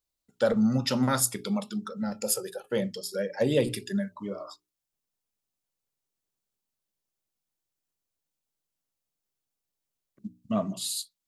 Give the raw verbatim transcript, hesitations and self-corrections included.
mucho más que tomarte una taza de café. Entonces ahí hay que tener cuidado. Vamos.